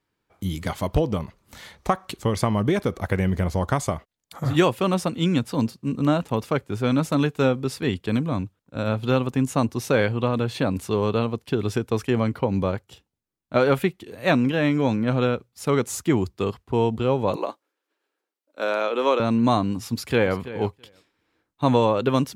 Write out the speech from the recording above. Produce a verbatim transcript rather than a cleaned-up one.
i Gaffa-podden. Tack för samarbetet, Akademikernas A-kassa. Jag får nästan inget sånt näthat faktiskt. Jag är nästan lite besviken ibland. För det hade varit intressant att se hur det hade känts och det hade varit kul att sitta och skriva en comeback. Jag fick en grej en gång. Jag hade sågat skoter på Bråvalla. Och det var det en man som skrev och han var, det var inte